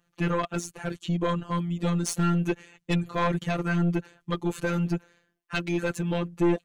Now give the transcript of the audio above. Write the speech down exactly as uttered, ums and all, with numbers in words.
را از ترکیب آنها می دانستند انکار کردند و گفتند حقیقت ماده